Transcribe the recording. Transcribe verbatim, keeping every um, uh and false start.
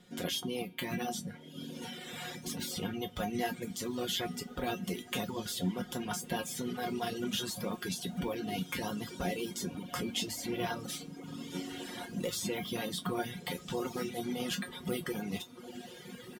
Страшнее гораздо. Совсем непонятно, где ложь, а где правда. И как во всем этом остаться нормальным. Жестокость и боль на экранах по рейтингу круче сериалов. Для всех я изгой, как порванный мишка, выигранный